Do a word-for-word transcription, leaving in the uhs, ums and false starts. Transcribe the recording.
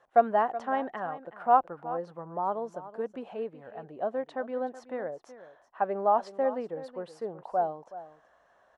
From that time out, the Cropper boys were models of good behavior, and the other turbulent spirits, having lost their leaders, were soon quelled.